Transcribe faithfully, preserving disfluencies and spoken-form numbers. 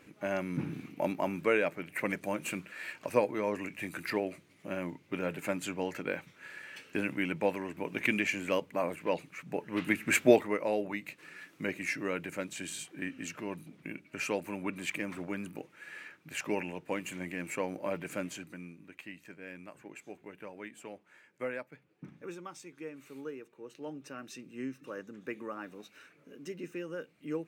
Um, I'm, I'm very happy with the twenty points, and I thought we always looked in control uh, with our defence as well today. They didn't really bother us, but the conditions helped that as well. But we, we spoke about it all week, making sure our defence is is good. They're solving and winning this games with wins, but they scored a lot of points in the game, so our defence has been the key today, and that's what we spoke about all week, so very happy. It was a massive game for Leigh, of course, long time since you've played them, big rivals. Did you feel that your